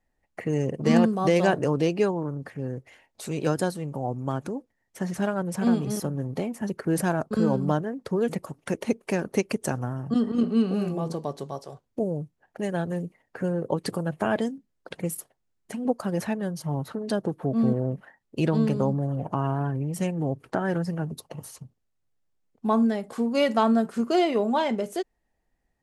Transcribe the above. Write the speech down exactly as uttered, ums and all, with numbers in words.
그 내가 음, 내가 맞아. 내, 어, 내 기억으로는 그 주, 여자 주인공 엄마도 사실 사랑하는 사람이 응, 응, 있었는데 사실 그 사람 그 응, 엄마는 돈을 택, 택, 택, 택했잖아. 응, 응, 응, 응, 음, 맞아, 맞아, 맞아. 어. 근데 나는 그 어쨌거나 딸은 그렇게 스- 행복하게 살면서 손자도 응, 보고 이런 게 응. 너무 아 인생 뭐 없다 이런 생각이 좀 들었어. 맞네. 그게, 나는 그게 영화의 메시지